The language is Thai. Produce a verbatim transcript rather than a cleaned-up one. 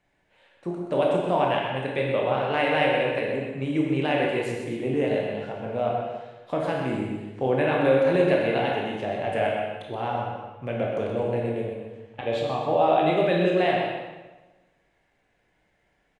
ทุกแต่ว่าทุกตอนอ่ะมันจะเป็นแบบว่าไล่ไล่ไปตั้งแต่ยุคนี้ยุคนี้ไล่ไปทีละสิบปีเรื่อยๆอะไรแบบนะครับมันก็ค่อนข้างดีผมแนะนำเลยถ้าเรื่องจากนี้แล้วอาจจะดีใจอาจจะว้าวมันแบบเปิดโลกได้นิดนึงอาจจะชอบเพราะว่าอันนี้ก็เป็นเรื่องแรก